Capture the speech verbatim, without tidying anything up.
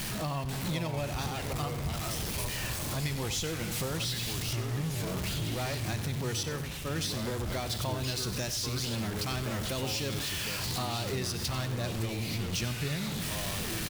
Um, you know what? I, I, I mean, we're servant first. I mean, we're servant first. Right? I think we're a servant first, and wherever God's calling us at that season in our time in our fellowship uh, is a time that we jump in.